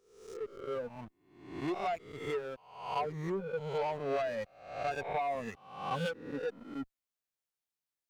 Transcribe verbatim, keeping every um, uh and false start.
Um, you'd like to hear I'll use them along the way by the quality.